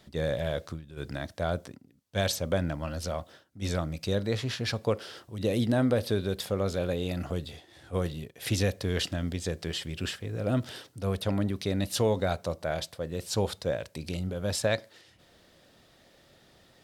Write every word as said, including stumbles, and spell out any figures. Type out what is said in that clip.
ugye elküldődnek. Tehát persze benne van ez a bizalmi kérdés is, és akkor ugye így nem vetődött fel az elején, hogy, hogy fizetős, nem fizetős vírusvédelem, de hogyha mondjuk én egy szolgáltatást vagy egy szoftvert igénybe veszek,